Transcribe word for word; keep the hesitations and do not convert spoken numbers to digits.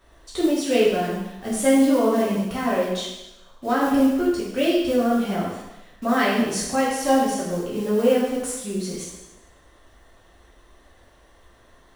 To Miss Rayburn, and send you over in the carriage. One can put a great deal on health. Mine is quite serviceable in the way of excuses.